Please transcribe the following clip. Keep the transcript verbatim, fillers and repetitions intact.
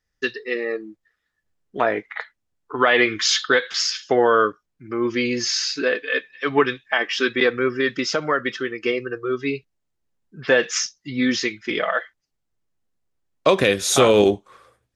in like writing scripts for movies. It, it, it wouldn't actually be a movie. It'd be somewhere between a game and a movie that's using V R. Okay, so um,